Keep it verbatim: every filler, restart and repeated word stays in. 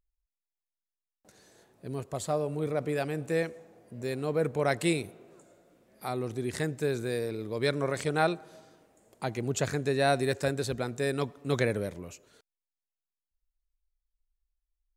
Hemos pasado muy rápidamente de no ver por aquí a los dirigentes del Gobierno regional a que mucha gente ya directamente se plantee no, no querer verlos.